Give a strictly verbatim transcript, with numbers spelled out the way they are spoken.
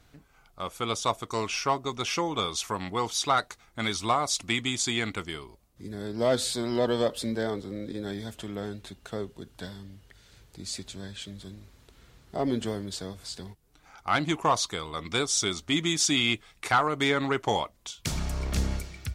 A philosophical shrug of the shoulders from Wilf Slack in his last B B C interview. You know, life's a lot of ups and downs, and, you know, you have to learn to cope with um, these situations, and I'm enjoying myself still. I'm Hugh Crosskill, and this is B B C Caribbean Report.